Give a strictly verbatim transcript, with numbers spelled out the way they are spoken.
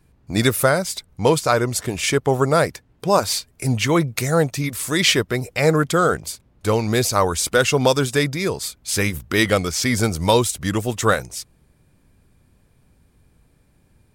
Need it fast? Most items can ship overnight. Plus, enjoy guaranteed free shipping and returns. Don't miss our special Mother's Day deals. Save big on the season's most beautiful trends.